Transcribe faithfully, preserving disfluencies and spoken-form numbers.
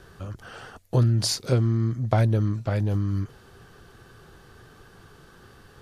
Und ähm, bei einem, bei einem